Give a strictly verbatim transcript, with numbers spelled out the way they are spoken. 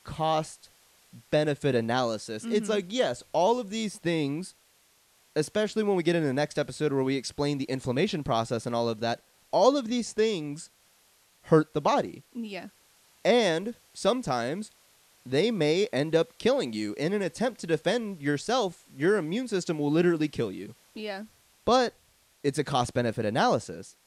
cost benefit analysis. Mm-hmm. It's like, yes, all of these things, especially when we get into the next episode where we explain the inflammation process and all of that, all of these things hurt the body. Yeah. And sometimes they may end up killing you. In an attempt to defend yourself, your immune system will literally kill you. Yeah. But it's a cost-benefit analysis.